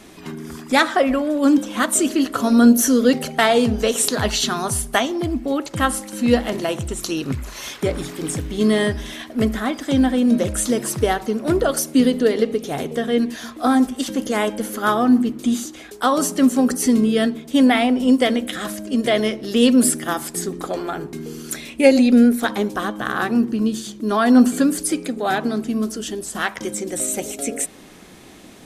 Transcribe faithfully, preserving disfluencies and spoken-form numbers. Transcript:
Ja, hallo und herzlich willkommen zurück bei Wechsel als Chance, deinem Podcast für ein leichtes Leben. Ja, ich bin Sabine, Mentaltrainerin, Wechselexpertin und auch spirituelle Begleiterin und ich begleite Frauen wie dich aus dem Funktionieren hinein in deine Kraft, in deine Lebenskraft zu kommen. Ja, ihr Lieben, vor ein paar Tagen bin ich neunundfünfzig geworden und wie man so schön sagt, jetzt in der sechzigsten